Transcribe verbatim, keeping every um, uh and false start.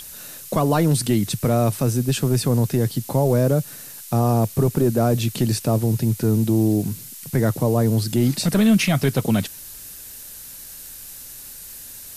com a Lionsgate para fazer, deixa eu ver se eu anotei aqui qual era a propriedade que eles estavam tentando pegar com a Lionsgate. Mas também não tinha treta com o Netflix.